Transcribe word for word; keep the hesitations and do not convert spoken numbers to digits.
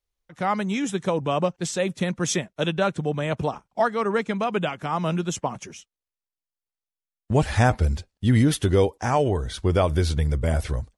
and use the code Bubba to save ten percent. A deductible may apply. Or go to rick and bubba dot com under the sponsors. What happened? You used to go hours without visiting the bathroom.